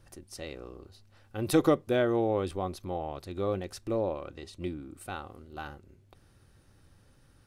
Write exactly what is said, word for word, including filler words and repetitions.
matted sails, and took up their oars once more to go and explore this new-found land.